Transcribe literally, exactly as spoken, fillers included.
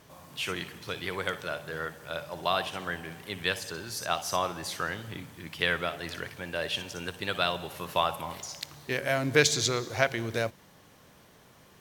I'm sure you're completely aware of that. There are a large number of investors outside of this room who, who care about these recommendations, and they've been available for five months. Yeah, our investors are happy with our